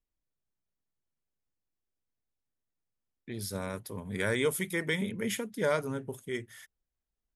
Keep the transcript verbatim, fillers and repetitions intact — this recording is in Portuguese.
Exato. E aí eu fiquei bem, bem chateado, né? Porque